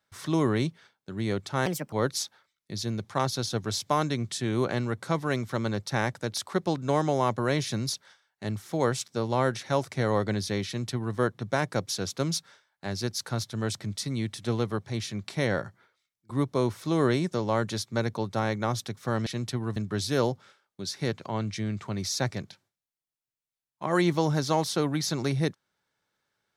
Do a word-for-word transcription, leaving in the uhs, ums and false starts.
Fleury, the Rio Times reports, is in the process of responding to and recovering from an attack that's crippled normal operations and forced the large healthcare organization to revert to backup systems as its customers continue to deliver patient care. Grupo Fleury, the largest medical diagnostic firm in Brazil, was hit on June twenty-second. Our evil has also recently hit